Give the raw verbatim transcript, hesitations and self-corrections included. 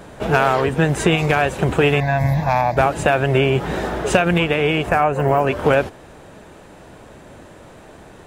Uh, we've been seeing guys completing them uh, about seventy, seventy to eighty thousand well equipped.